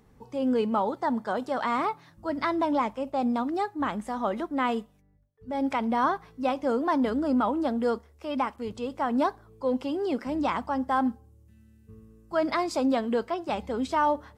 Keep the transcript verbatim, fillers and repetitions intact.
Cuộc thi người mẫu tầm cỡ châu Á, Quỳnh Anh đang là cái tên nóng nhất mạng xã hội lúc này. Bên cạnh đó, giải thưởng mà nữ người mẫu nhận được khi đạt vị trí cao nhất cũng khiến nhiều khán giả quan tâm. Quỳnh Anh sẽ nhận được các giải thưởng sau